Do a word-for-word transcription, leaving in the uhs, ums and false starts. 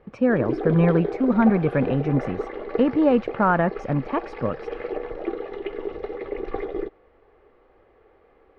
materials from nearly two hundred different agencies, A P H products and textbooks,